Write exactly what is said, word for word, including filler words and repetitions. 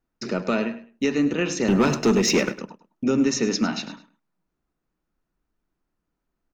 escapar y adentrarse al vasto desierto, donde se desmaya.